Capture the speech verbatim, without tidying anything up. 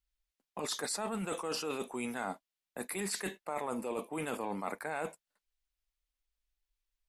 Els que saben de cosa de cuinar, aquells que et parlen de la cuina del mercat...